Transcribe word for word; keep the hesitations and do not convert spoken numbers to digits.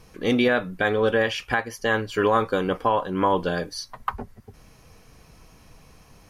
India, Bangladesh, Pakistan, Sri Lanka, Nepal and Maldives.